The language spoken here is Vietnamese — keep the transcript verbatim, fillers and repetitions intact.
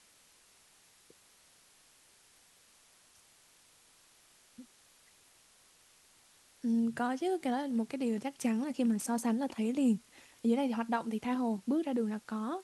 Ừm, có chứ, cái đó là một cái điều chắc chắn là khi mà so sánh là thấy liền. Ở dưới này thì hoạt động thể thao hồ, bước ra đường là có.